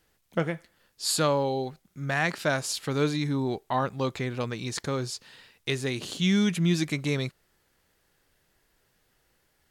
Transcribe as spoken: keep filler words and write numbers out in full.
Okay. So MagFest, for those of you who aren't located on the East Coast, is a huge music and gaming